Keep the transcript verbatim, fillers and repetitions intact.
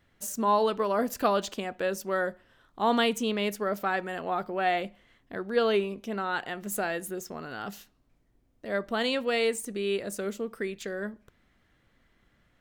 small liberal arts college campus where all my teammates were a five-minute walk away. I really cannot emphasize this one enough. There are plenty of ways to be a social creature.